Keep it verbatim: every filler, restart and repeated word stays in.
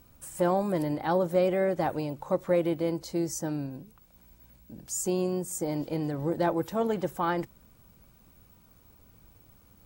film in an elevator that we incorporated into some scenes in, in the, that were totally defined.